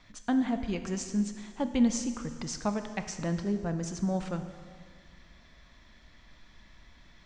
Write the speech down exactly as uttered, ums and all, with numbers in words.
Its unhappy existence had been a secret discovered accidentally by Missus Morpher.